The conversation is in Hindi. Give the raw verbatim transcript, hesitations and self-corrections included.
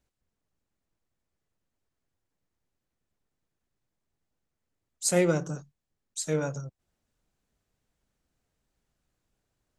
सही बात है। सही बात है।